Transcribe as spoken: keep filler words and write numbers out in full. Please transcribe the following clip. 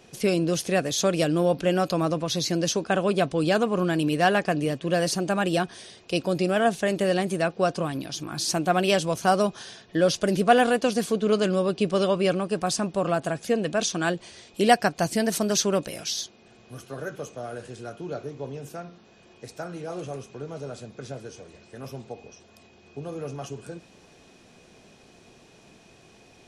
Industria de Soria. El nuevo pleno ha tomado posesión de su cargo y ha apoyado por unanimidad la candidatura de Santamaría, que continuará al frente de la entidad cuatro años más. Santamaría ha esbozado los principales retos de futuro del nuevo equipo de gobierno, que pasan por la atracción de personal y la captación de fondos europeos. Nuestros retos para la legislatura que hoy comienzan están ligados a los problemas de las empresas de Soria, que no son pocos. Uno de los más urgentes